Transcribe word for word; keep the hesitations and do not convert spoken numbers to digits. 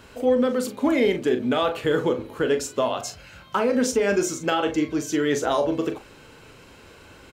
Core members of Queen did not care what critics thought. I understand this is not a deeply serious album, but the